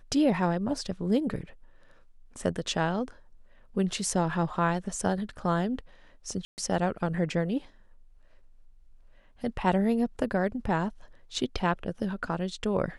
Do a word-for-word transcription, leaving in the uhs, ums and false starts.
"Dear, how I must have lingered," said the child, when she saw how high the sun had climbed since she set out on her journey. And pattering up the garden path, she tapped at the cottage door.